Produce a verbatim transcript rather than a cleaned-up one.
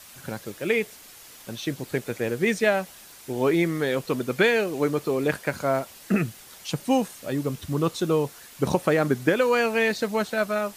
מבחינה כלכלית, אנשים פותחים את הטלוויזיה, רואים אותו מדבר, רואים אותו הולך ככה שפוף, היו גם תמונות שלו בחוף הים בדלוור שבוע שעבר,